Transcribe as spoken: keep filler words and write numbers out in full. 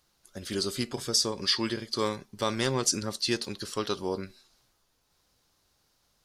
Ein Philosophieprofessor und Schuldirektor war mehrmals inhaftiert und gefoltert worden.